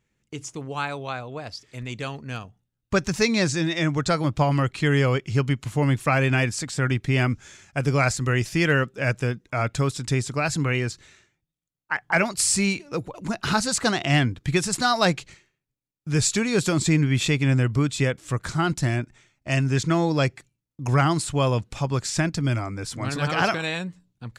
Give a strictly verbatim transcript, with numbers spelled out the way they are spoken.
It's the wild, wild west, and they don't know. But the thing is, and, and we're talking with Paul Mercurio, he'll be performing Friday night at six thirty p.m. at the Glastonbury Theater at the uh, Toast and Taste of Glastonbury, is I, I don't see, how's this going to end? Because it's not like the studios don't seem to be shaking in their boots yet for content, and there's no like groundswell of public sentiment on this one. You so, like, know how I it's going to end? I'm